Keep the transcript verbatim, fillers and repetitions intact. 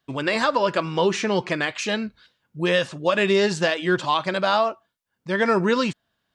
when they have a, like emotional connection with what it is that you're talking about, they're going to really